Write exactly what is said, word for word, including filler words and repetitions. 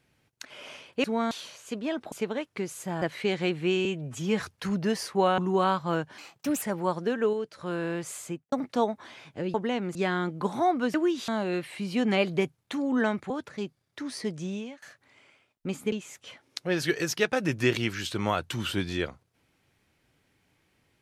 Et soin, c'est bien le pro c'est vrai que ça fait rêver, dire tout de soi, vouloir, heu, tout savoir de l'autre, heu, c'est tentant. Heu, problème, il y a un grand besoin oui, hein, heu, fusionnel, d'être tout l'un pour l'autre et tout se dire, mais c'est des risques. Oui, est-ce que est-ce qu'il y a pas des dérives justement à tout se dire?